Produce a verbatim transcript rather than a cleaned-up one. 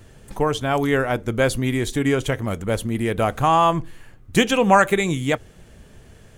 Of course, now we are at the Best Media Studios. Check them out, the best media dot com. Digital marketing, yep.